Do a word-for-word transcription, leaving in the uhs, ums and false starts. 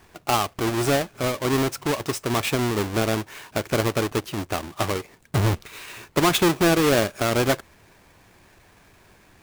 a pouze o Německu, a to s Tomášem Lindnerem, kterého tady teď vítám. Ahoj. Ahoj. Tomáš Lindner je redaktor